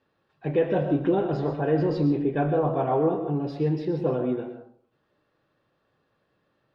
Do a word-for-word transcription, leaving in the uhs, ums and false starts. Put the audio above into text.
Aquest article es refereix al significat de la paraula en les ciències de la vida.